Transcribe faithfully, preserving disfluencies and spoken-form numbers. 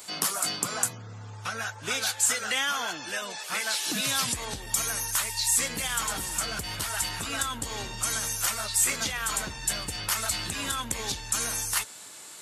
Bitch, sit down. Be humble. Sit down. Be humble. Sit down. Be humble.